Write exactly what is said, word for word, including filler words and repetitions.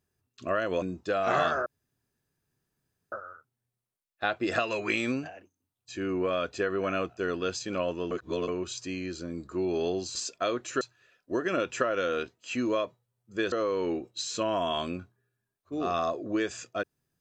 All right. Well, and, uh, happy Halloween to uh, to everyone out there listening, all the ghosties and ghouls. Outro. We're gonna try to cue up this song cool. uh, with a